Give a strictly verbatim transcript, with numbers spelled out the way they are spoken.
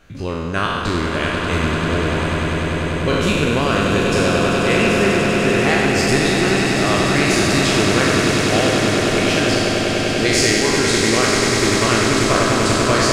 Learn not do that anymore. But keep in mind that uh, anything that happens digitally uh, creates a digital record of all communications. They say workers, if you mind, if you mind, which of our phones and devices